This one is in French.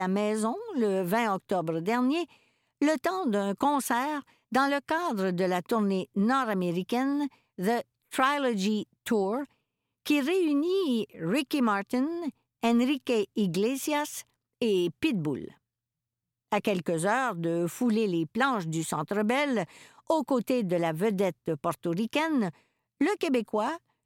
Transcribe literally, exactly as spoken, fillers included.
à la maison le vingt octobre dernier, le temps d'un concert dans le cadre de la tournée nord-américaine The Trilogy Tour, qui réunit Ricky Martin, Enrique Iglesias et Pitbull. À quelques heures de fouler les planches du Centre Bell, aux côtés de la vedette portoricaine, le Québécois